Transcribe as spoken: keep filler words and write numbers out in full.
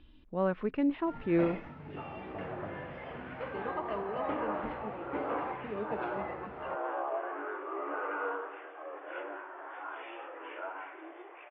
Well, if we can help you.